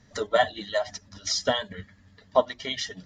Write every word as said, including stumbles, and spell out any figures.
The Watley left the "Standard" publication